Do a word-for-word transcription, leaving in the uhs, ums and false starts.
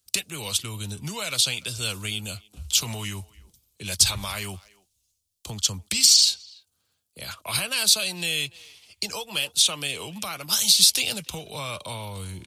Den blev også lukket ned. Nu er der så en, der hedder Rainer Tomoyo, eller Tamayo punktum biz. Ja, og han er altså en, øh, en ung mand, som øh, åbenbart er meget insisterende på at, at